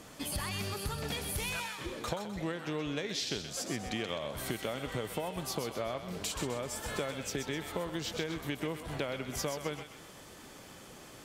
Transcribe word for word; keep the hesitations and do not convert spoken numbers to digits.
Congratulations, Indira, für deine Performance heute Abend. Du hast deine C D vorgestellt, wir durften deine bezaubern.